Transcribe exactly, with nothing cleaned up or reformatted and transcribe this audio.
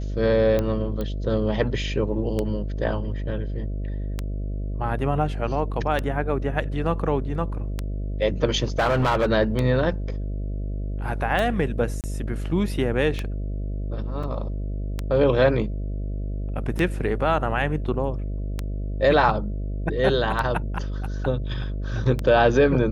فانا ما بشت- ما بحبش شغلهم وبتاع ومش عارف ايه. ما دي ملهاش علاقة بقى، دي حاجة ودي حاجة، دي نقرة ودي نقرة. يعني انت مش هتتعامل مع بني ادمين هناك؟ هتعامل بس بفلوس يا باشا. اه، راجل غني. بتفرق بقى، انا معايا مية دولار. العب العب. انت عازمني